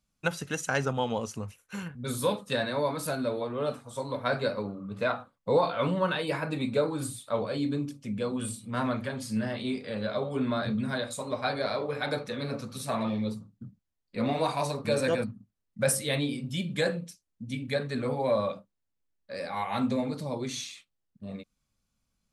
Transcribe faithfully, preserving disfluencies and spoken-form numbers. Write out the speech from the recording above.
نفسك لسه عايزه ماما اصلا. بالظبط. يعني هو مثلا لو الولد حصل له حاجه او بتاع، هو عموما اي حد بيتجوز او اي بنت بتتجوز مهما كان سنها ايه، آه، اول ما ابنها يحصل له حاجه اول حاجه بتعملها تتصل على مامتها، يا ماما حصل كذا بالظبط. كذا. بس يعني دي بجد، دي بجد اللي هو آه، عند مامتها وش يعني.